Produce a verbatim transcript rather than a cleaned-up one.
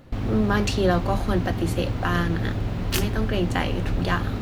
บางทีเราก็ควรปฏิเสธบ้างนะไม่ต้องเกรงใจทุกอย่าง